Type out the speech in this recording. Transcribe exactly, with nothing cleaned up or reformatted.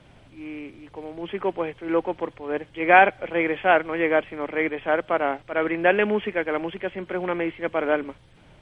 Y, y como músico pues estoy loco por poder llegar, regresar, no llegar sino regresar para, para brindarle música, que la música siempre es una medicina para el alma.